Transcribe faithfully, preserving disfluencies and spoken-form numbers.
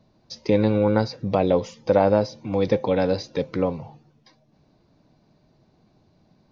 Tienen unas balaustradas muy decoradas de plomo.